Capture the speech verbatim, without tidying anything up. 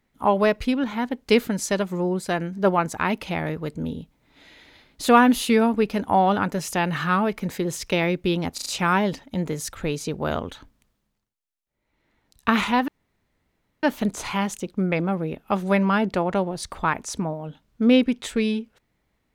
or where people have a different set of rules than the ones I carry with me. So I'm sure we can all understand how it can feel scary being a child in this crazy world. I have a fantastic memory of when my daughter was quite small, maybe three,